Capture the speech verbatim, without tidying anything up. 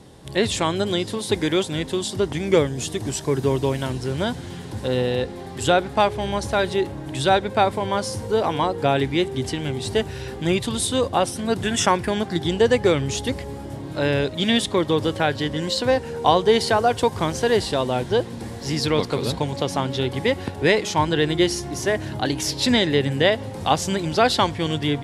Evet, şu anda Nautilus'ta görüyoruz. Nautilus'u da dün görmüştük üst koridorda oynandığını. Ee, güzel bir performans tercih, güzel bir performanstı ama galibiyet getirmemişti. Nautilus'u aslında dün Şampiyonluk Ligi'nde de görmüştük. Ee, yine üst koridorda tercih edilmişti ve aldığı eşyalar çok kanser eşyalardı. Zizrot kapısı, komuta sancağı gibi ve şu anda Renegades ise Alexic'in ellerinde, aslında imza şampiyonu diye